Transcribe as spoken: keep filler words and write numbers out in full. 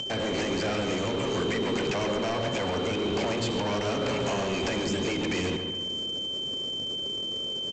having things out in the open where people can talk about if there were good points brought up on things that need to be